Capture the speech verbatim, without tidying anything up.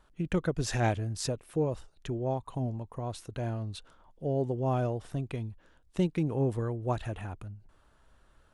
He took up his hat and set forth to walk home across the downs, all the while thinking, thinking over what had happened.